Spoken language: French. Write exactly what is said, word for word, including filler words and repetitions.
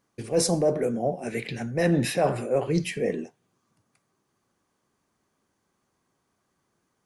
et vraisemblablement avec la même ferveur rituelle.